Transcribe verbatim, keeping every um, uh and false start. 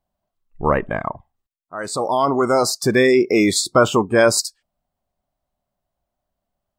right now. All right, so on with us today, a special guest.